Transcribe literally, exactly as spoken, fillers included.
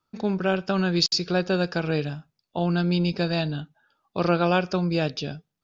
comprar-te una bicicleta de carrera, o una minicadena, o regalar-te un viatge.